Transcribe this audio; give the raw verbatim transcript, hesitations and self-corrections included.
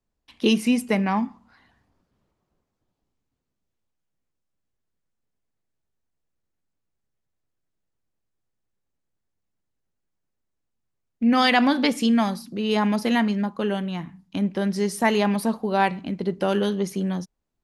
¿Qué hiciste, no? No éramos vecinos, vivíamos en la misma colonia, entonces salíamos a jugar entre todos los vecinos.